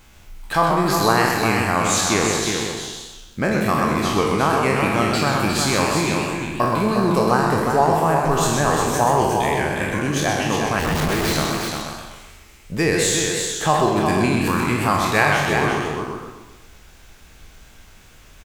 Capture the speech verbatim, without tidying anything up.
Companies lack in-house skills. Many companies who have not yet begun tracking C L V are dealing with the lack of qualified personnel to follow the data and produce actionable plans based on it. This, coupled with the need for an in-house dashboard,